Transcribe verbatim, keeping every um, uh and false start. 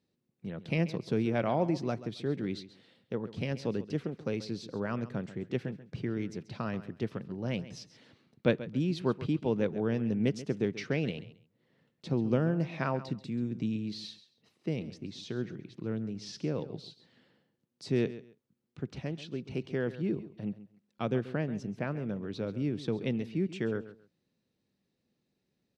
you know, canceled. So you had all these elective surgeries that were canceled at different places around the country at different periods of time for different lengths. But these were people that were in the midst of their training to learn how to do these things, these surgeries, learn these skills to potentially take care of you and other friends and family members of you. So in the future,